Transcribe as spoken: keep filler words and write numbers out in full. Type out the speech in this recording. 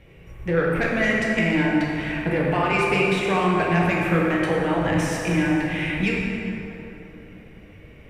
Their equipment and their bodies being strong, but nothing for mental wellness. And you